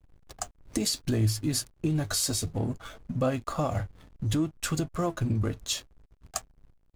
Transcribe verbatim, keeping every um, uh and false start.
This place is inaccessible by car due to the broken bridge.